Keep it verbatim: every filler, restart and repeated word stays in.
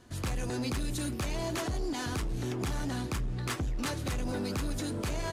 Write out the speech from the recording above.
Better when we do it together now, now, now. Much better when we do it together.